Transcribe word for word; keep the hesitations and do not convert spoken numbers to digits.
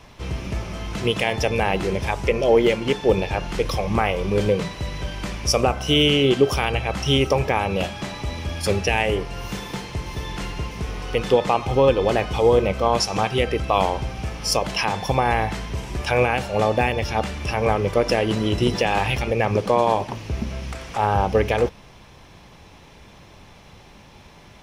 มีการจำหน่ายอยู่นะครับเป็น โอ อี เอ็ม ญี่ปุ่นนะครับเป็นของใหม่มือหนึ่งสำหรับที่ลูกค้านะครับที่ต้องการเนี่ยสนใจเป็นตัวปั๊ม power หรือว่า rack power เนี่ยก็สามารถที่จะติดต่อสอบถามเข้ามาทางร้านของเราได้นะครับทางเราเนี่ยก็จะยินดีที่จะให้คำแนะนำแล้วก็บริการลูก